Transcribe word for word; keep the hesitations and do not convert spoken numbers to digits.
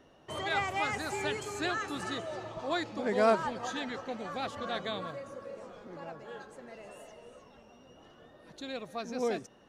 Fazer setecentos e oito gols num time como o Vasco da Gama. Parabéns, você merece. Artilheiro, fazer sete...